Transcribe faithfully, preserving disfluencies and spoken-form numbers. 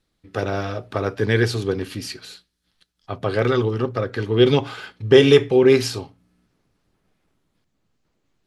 para, para tener esos beneficios, a pagarle al gobierno para que el gobierno vele por eso.